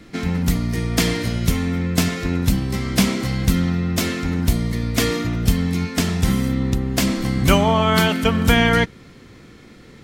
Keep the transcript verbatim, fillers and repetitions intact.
North America.